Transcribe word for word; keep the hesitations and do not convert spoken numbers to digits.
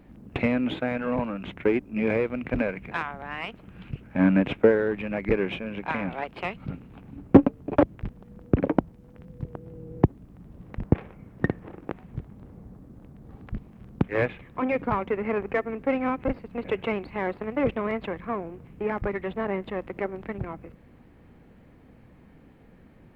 ten Saint Ronan Street, New Haven, Connecticut. All right. And it's very urgent I get her as soon as I can. All right, sir. Yes? On your call to the head of the government printing office, it's Mister James Harrison, and there's no answer at home. The operator does not answer at the government printing office.